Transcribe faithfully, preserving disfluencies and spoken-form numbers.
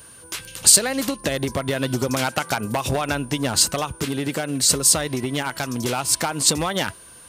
Selain itu, Teddy Pardiana juga mengatakan bahwa nantinya setelah penyelidikan selesai dirinya akan menjelaskan semuanya.